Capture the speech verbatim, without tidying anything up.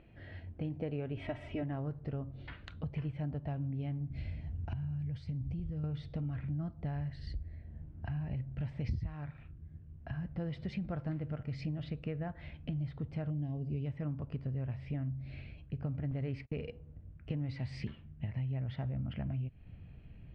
de interiorización a otro, utilizando también uh, los sentidos, tomar notas, uh, el procesar. Uh, todo esto es importante porque si no se queda en escuchar un audio y hacer un poquito de oración, y comprenderéis que, que no es así, ¿verdad? Ya lo sabemos la mayoría.